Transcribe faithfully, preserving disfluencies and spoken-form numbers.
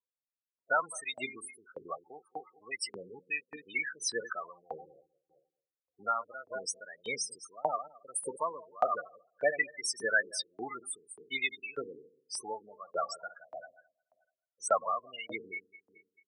Там среди густых облаков в эти минуты лихо сверкала молния. На обратной стороне стекла проступала влага, капельки собирались в лужицу и вибрировали, словно вода в стакане. Забавное явление.